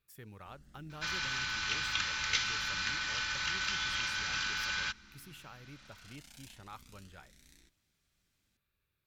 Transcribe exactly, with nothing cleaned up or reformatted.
سے مراد اندازِ بیان کی وہ صورت ہے جو فنی اور تخلیقی خصوصیات کے سبب کسی شاعری تخلیق کی شناخت بن جائے۔